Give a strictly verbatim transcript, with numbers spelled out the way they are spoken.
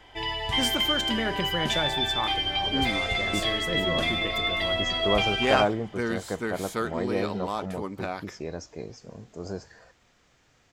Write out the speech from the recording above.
This is the first American franchise we've talked about on this mm. podcast series. I feel like we picked a good one. Y si tú vas a buscar yeah, a alguien, pues tienes que buscarla como ella, no como tú quisieras que es, ¿no? Entonces,